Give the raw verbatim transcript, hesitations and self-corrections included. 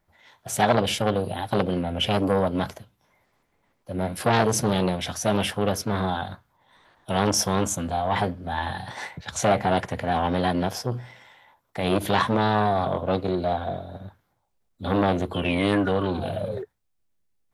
بس أغلب الشغل يعني أغلب المشاهد جوه المكتب. تمام. في واحد اسمه يعني شخصية مشهورة اسمها ران سوانسون، ده واحد مع شخصية كاركتر كده عاملها لنفسه، كيف لحمة وراجل، آه، اللي هم الذكوريين دول، آه،